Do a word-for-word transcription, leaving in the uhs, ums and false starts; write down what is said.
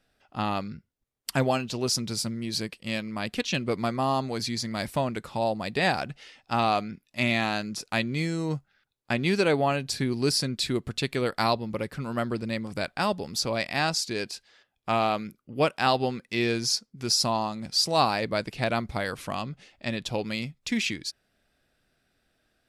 um, I wanted to listen to some music in my kitchen, but my mom was using my phone to call my dad. Um, and I knew, I knew that I wanted to listen to a particular album, but I couldn't remember the name of that album. So I asked it, um, what album is the song Sly by the Cat Empire from? And it told me Two Shoes.